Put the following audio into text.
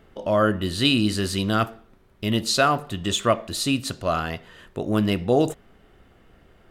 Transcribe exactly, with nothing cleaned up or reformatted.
or disease is enough in itself to disrupt the seed supply, but when they both